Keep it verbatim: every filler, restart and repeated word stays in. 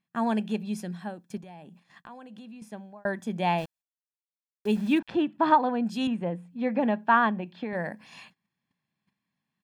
I want to give you some hope today. I want to give you some word today. If you keep following Jesus, you're going to find the cure.